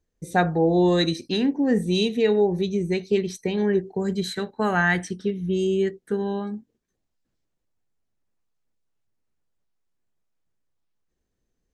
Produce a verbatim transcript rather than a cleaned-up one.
sabores. Inclusive, eu ouvi dizer que eles têm um licor de chocolate que Vitor.